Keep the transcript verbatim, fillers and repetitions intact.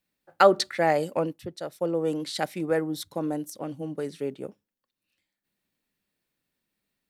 outcry on Twitter following Shafi Weru's comments on Homeboy's radio.